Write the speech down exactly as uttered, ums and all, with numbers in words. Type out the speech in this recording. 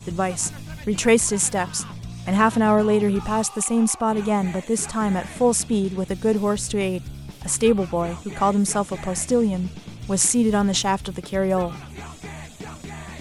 advice, retraced his steps, and half an hour later he passed the same spot again, but this time at full speed with a good horse to aid. A stable boy, who called himself a postilion, was seated on the shaft of the carriole.